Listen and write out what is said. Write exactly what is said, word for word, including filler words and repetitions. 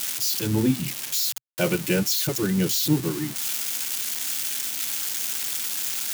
and leaves have a dense covering of silvery